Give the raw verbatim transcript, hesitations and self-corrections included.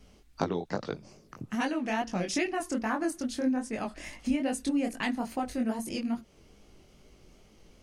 Hallo Katrin. Hallo Berthold, schön, dass du da bist und schön, dass wir auch hier, dass du jetzt einfach fortführen. Du hast eben noch